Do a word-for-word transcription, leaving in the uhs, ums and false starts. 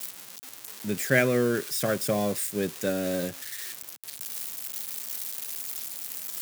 the trailer starts off with uh,